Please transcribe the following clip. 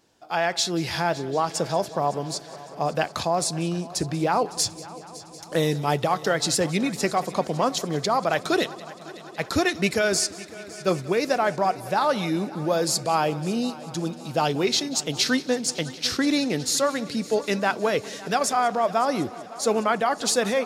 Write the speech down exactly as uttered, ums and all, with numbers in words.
I actually had lots of health problems uh, that caused me to be out. And my doctor actually said, you need to take off a couple months from your job, but I couldn't. I couldn't because the way that I brought value was by me doing evaluations and treatments and treating and serving people in that way. And that was how I brought value. So when my doctor said, hey,